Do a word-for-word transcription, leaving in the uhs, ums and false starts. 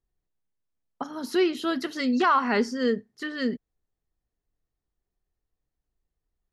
哦，所以说就是要还是就是